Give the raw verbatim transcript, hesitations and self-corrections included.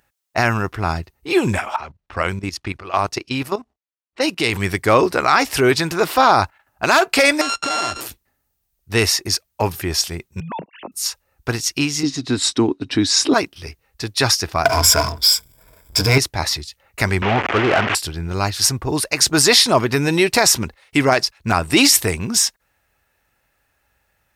Aaron replied, "You know how prone these people are to evil. They gave me the gold, and I threw it into the fire, and out came this calf." This is obviously nonsense, but it's easy to distort the truth slightly to justify ourselves. Today's passage can be more fully understood in the light of Saint Paul's exposition of it in the New Testament. He writes, "Now these things